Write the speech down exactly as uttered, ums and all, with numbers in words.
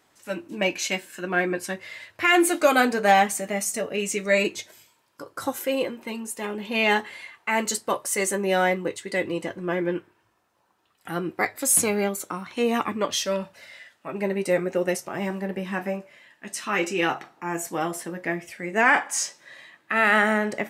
for makeshift for the moment. So pans have gone under there, so they're still easy reach. Got coffee and things down here, and just boxes and the iron, which we don't need at the moment. Um, breakfast cereals are here. I'm not sure what I'm going to be doing with all this, but I am going to be having a tidy up as well, so we'll go through that. And